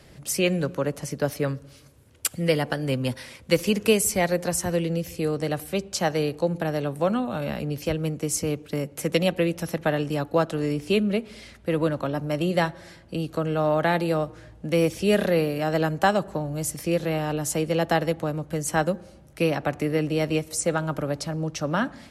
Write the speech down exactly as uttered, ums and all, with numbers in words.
siendo por esta situación de la pandemia. Decir que se ha retrasado el inicio de la fecha de compra de los bonos. Inicialmente se, pre, se tenía previsto hacer para el día cuatro de diciembre, pero bueno, con las medidas y con los horarios de cierre adelantados, con ese cierre a las seis de la tarde, pues hemos pensado que a partir del día diez se van a aprovechar mucho más